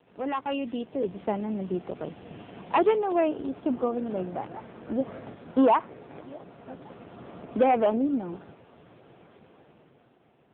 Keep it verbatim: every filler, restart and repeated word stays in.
Wala kayo dito eh. Sana nandito kayo. I don't know why you keep going like that. Just, yeah? Do you have any? No.